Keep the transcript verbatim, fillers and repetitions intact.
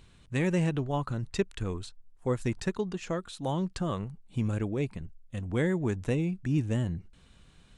There they had to walk on tiptoes, for if they tickled the shark's long tongue, he might awaken, and where would they be then?